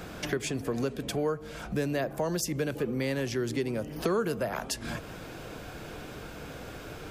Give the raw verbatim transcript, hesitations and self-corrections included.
prescription for Lipitor, then that pharmacy benefit manager is getting a third of that.